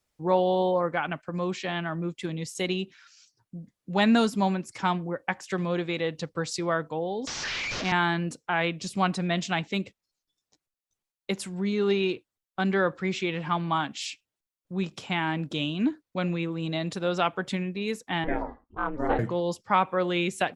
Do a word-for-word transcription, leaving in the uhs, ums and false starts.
role or gotten a promotion or moved to a new city. When those moments come, we're extra motivated to pursue our goals. And I just want to mention, I think it's really underappreciated how much we can gain when we lean into those opportunities and um, right. set goals properly, set